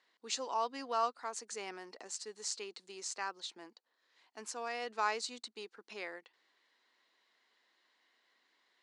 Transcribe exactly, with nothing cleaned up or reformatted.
We shall all be well cross-examined as to the state of the establishment, and so I advise you to be prepared.